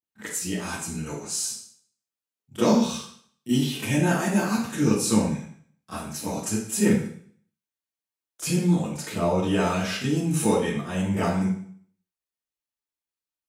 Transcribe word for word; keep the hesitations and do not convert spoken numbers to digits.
Sie atemlos. »Doch, ich kenne eine Abkürzung«, antwortet Tim. Tim und Claudia stehen vor dem Eingang